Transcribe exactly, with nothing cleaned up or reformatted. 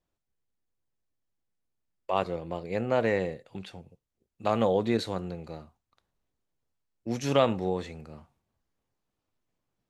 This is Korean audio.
맞아. 막 옛날에 엄청 나는 어디에서 왔는가? 우주란 무엇인가?